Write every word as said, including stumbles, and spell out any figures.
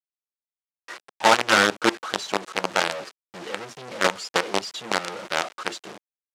I know good crystal from bad, and anything else there is to know about crystal.